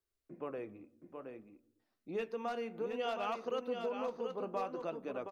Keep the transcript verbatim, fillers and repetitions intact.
पड़ेगी पड़ेगी। ये तुम्हारी दुनिया और आखिरत दोनों को बर्बाद करके रख